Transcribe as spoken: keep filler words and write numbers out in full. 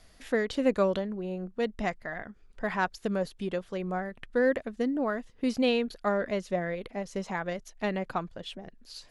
Refer to the golden-winged woodpecker, perhaps the most beautifully marked bird of the north, whose names are as varied as his habits and accomplishments.